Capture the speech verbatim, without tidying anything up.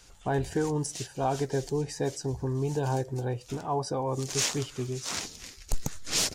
weil für uns die Frage der Durchsetzung von Minderheitenrechten außerordentlich wichtig ist.